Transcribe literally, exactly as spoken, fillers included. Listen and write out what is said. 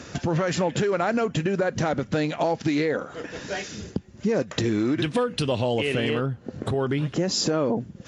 Professional, too, and I know to do that type of thing off the air. Thank you. Yeah, dude. Divert to the Hall of Idiot. Famer, Corby. I guess so.